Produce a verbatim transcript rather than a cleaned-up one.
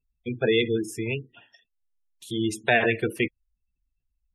empregos, assim, que esperem que eu fique